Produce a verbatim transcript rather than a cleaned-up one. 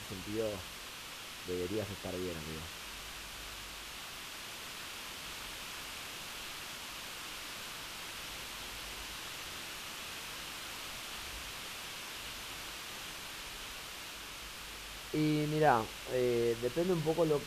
En ese sentido, deberías estar bien, amigo. Y mirá, eh, depende un poco lo